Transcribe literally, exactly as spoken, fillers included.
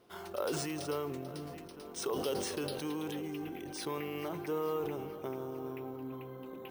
عزیزم طاقت دوری تو ندارم.